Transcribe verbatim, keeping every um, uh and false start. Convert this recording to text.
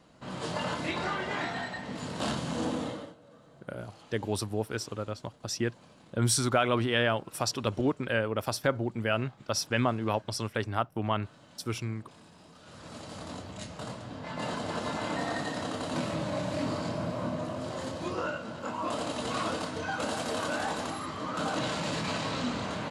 äh, der große Wurf ist oder das noch passiert. Er müsste sogar, glaube ich, eher ja fast unterboten äh, oder fast verboten werden, dass wenn man überhaupt noch so eine Flächen hat, wo man zwischen